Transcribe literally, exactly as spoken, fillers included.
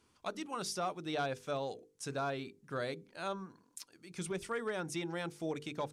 I did want to start with the A F L today, Greg, um, because we're three rounds in, round four to kick off